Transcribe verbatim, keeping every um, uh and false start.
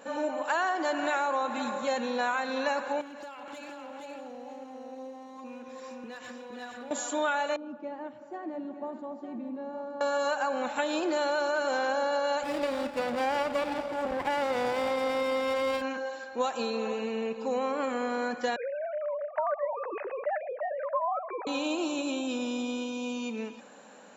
قرآنا عربيا لعلكم تعقلون نحن نقص عليك أحسن القصص بما أوحينا إليك هذا القرآن وإن كنت